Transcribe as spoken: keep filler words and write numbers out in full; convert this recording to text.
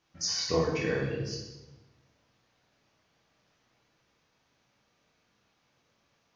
storage areas